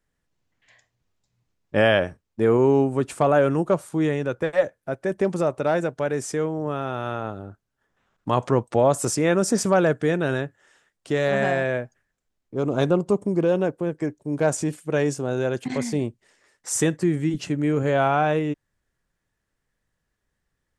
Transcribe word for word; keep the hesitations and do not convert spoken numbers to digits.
É, eu vou te falar, eu nunca fui ainda. Até, até tempos atrás apareceu uma, uma proposta assim, eu não sei se vale a pena, né? Que Aham. é. Eu não- ainda não tô com grana, com, com cacife pra isso, mas era tipo assim, cento e vinte mil reais